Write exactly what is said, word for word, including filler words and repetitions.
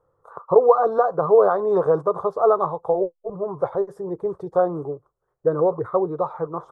هو قال لا، ده هو يا عيني غلبان خلاص، قال انا هقاومهم بحيث انك انت تنجو. يعني هو بيحاول يضحي بنفسه